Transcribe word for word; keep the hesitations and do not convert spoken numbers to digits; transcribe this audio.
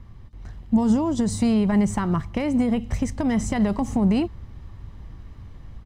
Bonjour, je suis Vanessa Marquez, directrice commerciale de Confondi.